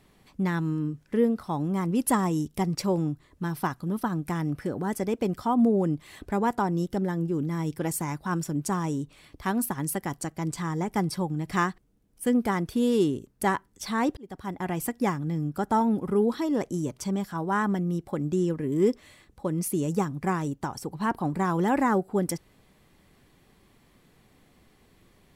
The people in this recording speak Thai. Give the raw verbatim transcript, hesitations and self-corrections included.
นำเรื่องของงานวิจัยกัญชงมาฝากคุณผู้ฟังกันเผื่อว่าจะได้เป็นข้อมูลเพราะว่าตอนนี้กำลังอยู่ในกระแสความสนใจทั้งสารสกัดจากกัญชาและกัญชงนะคะซึ่งการที่จะใช้ผลิตภัณฑ์อะไรสักอย่างหนึ่งก็ต้องรู้ให้ละเอียดใช่ไหมคะว่ามันมีผลดีหรือผลเสียอย่างไรต่อสุขภาพของเราแล้วเราควรจะ